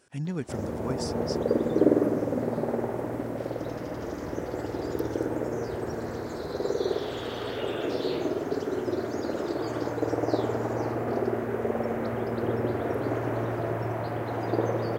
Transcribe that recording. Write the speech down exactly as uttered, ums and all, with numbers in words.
I knew it from the voices.